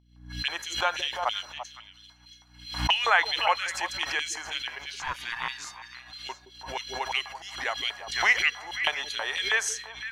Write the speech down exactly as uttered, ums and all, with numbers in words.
And it is done impartially. Unlike the other state agencies and the Ministry of Finance would, would, would approve their budget. We approve N H I S.